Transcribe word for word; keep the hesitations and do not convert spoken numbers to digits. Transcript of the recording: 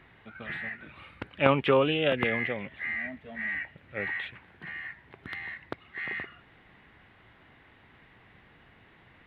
ਇਹ ਹੁਣ ਚੌਲ ਹੀ ਹੈ ਜੇ ਹੁਣ ਚੌਲ अच्छा